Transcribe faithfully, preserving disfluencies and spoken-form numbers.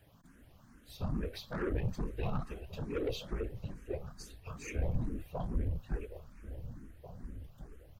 Some experimental data to illustrate the effects are shown in the following table.